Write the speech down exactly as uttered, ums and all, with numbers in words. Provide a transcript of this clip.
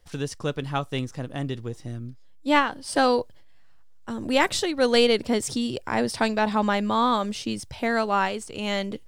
for this clip and how things kind of ended with him. Yeah, so um, we actually related because he, I was talking about how my mom, she's paralyzed and